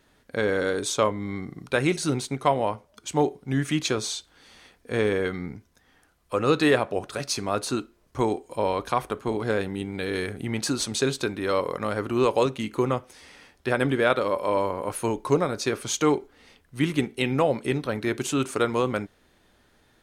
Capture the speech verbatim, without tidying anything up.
øh, som der hele tiden sådan kommer små nye features. Øh, og noget af det, jeg har brugt rigtig meget tid på og kræfter på her i min, øh, i min tid som selvstændig, og når jeg har været ude og rådgive kunder, det har nemlig været at, at, at få kunderne til at forstå, hvilken enorm ændring det har betydet for den måde, man